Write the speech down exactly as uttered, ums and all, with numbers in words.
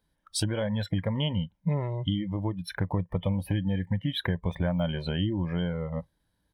собираю несколько мнений, mm. и выводится какое-то потом среднеарифметическое после анализа, и уже